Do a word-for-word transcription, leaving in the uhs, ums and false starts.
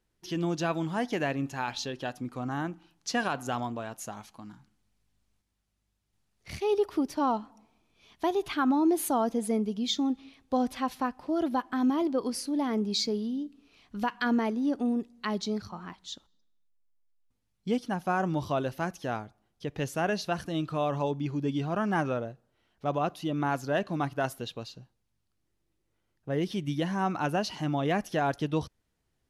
که نوجوان‌هایی که در این طرح شرکت می‌کنند چقدر زمان باید صرف کنند؟ خیلی کوتاه، ولی تمام ساعات زندگیشون با تفکر و عمل به اصول اندیشه‌ای و عملی اون عجین خواهد شد. یک نفر مخالفت کرد که پسرش وقت این کارها و بیهودگی‌ها را نداره و باید توی مزرعه کمک دستش باشه. و یکی دیگه هم ازش حمایت کرد که دختر